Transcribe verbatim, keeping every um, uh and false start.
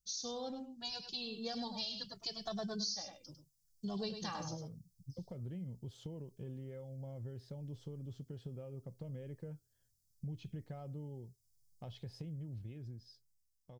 o soro meio que ia morrendo porque não estava dando certo. Não aguentava. No quadrinho, o soro, ele é uma versão do soro do super soldado do Capitão América multiplicado, acho que é cem mil vezes.